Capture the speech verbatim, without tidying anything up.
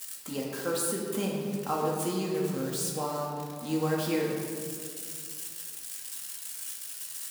the accursed thing out of the universe while you are here.